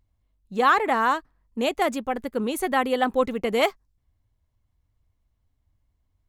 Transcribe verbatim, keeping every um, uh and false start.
யாருடா நேதாஜி படத்துக்கு மீச தாடி எல்லாம் போட்டு விட்டது?